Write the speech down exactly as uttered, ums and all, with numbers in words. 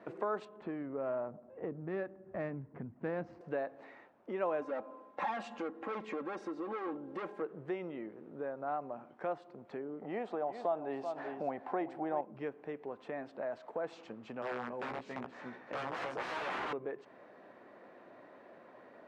The first to uh, admit and confess that, you know, as a pastor, preacher, this is a little different venue than I'm accustomed to. Usually on Sundays, Sundays when we preach, we don't give people a chance to ask questions, you know, and, and it's a little bit